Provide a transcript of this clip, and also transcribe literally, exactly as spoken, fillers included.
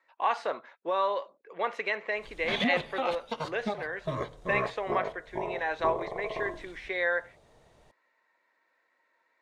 Awesome. Well, once again, thank you, Dave. And for the listeners, thanks so much for tuning in. As always, make sure to share